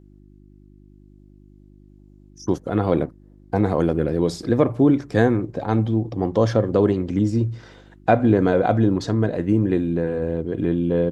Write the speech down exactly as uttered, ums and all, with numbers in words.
شوف انا هقول لك انا هقول لك دلوقتي. بص، ليفربول كان عنده تمنتاشر دوري انجليزي قبل ما قبل المسمى القديم لل